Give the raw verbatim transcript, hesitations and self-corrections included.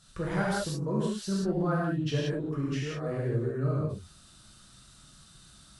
perhaps the most simple-minded, gentle creature I have ever known.